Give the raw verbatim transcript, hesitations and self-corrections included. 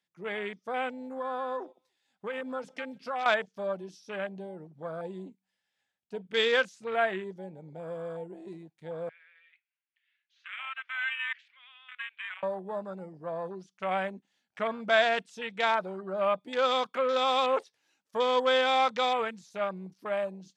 grief and woe. We must contrive for to send her away to be a slave in America. So the very next morning the old woman arose, crying, come Betsy, gather up your clothes, for we are going some friends